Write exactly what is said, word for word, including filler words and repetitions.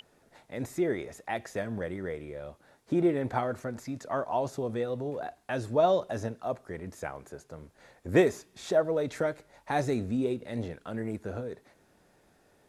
and Sirius X M Ready Radio. Heated and powered front seats are also available, as well as an upgraded sound system. This Chevrolet truck has a V eight engine underneath the hood.